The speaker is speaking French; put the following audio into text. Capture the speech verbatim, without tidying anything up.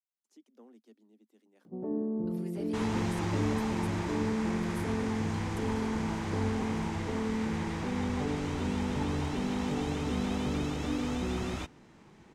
dans les cabinets vétérinaires. Vous avez...